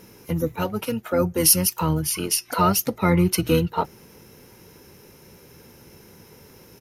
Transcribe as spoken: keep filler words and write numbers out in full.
and Republican pro-business policies caused the party to gain popularity.